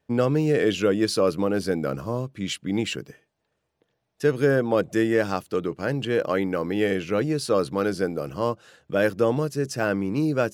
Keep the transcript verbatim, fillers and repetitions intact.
نامه اجرایی سازمان زندانها پیش بینی شده. طبق ماده هفتاد و پنج آیین نامه اجرایی سازمان زندانها و اقدامات تأمینی و